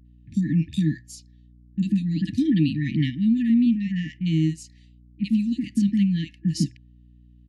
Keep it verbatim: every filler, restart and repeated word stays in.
important parts of the world economy right now. And what I mean by that is, if you look at something like the